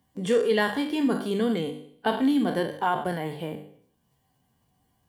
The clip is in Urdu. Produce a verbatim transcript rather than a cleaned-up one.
جو علاقے کے مکینوں نے اپنی مدد آپ بنائی ہے۔